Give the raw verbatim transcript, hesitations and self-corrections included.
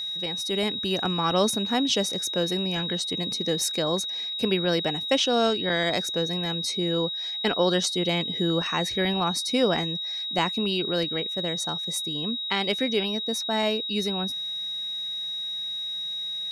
advanced student be a model, sometimes just exposing the younger student to those skills can be really beneficial. You're exposing them to an older student who has hearing loss too, and that can be really great for their self-esteem. And if you're doing it this way, using one